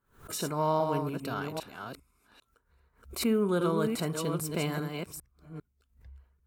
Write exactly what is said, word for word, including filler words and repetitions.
at all when you died. Too little attention span.